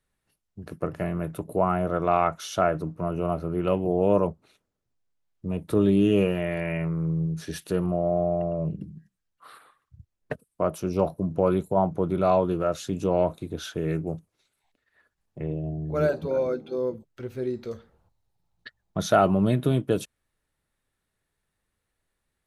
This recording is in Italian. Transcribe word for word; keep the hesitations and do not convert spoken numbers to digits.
anche perché mi metto qua in relax, sai, dopo una giornata di lavoro, mi metto lì e mm, sistemo, faccio gioco un po' di qua, un po' di là, ho diversi giochi che seguo. Qual E- è il tuo, il tuo preferito? Ma sai, al momento mi piace